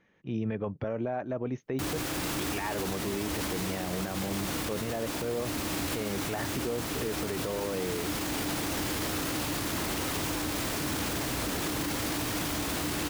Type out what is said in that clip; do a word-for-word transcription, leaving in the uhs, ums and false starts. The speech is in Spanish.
y me compraron la, la PlayStation. Y claro, como tú dices, tenía una montonera de juegos eh, clásicos, eh, sobre todo... Eh,